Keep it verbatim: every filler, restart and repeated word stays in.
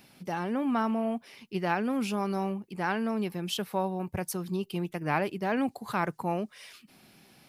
idealną mamą, idealną żoną, idealną, nie wiem, szefową, pracownikiem i tak dalej, idealną kucharką.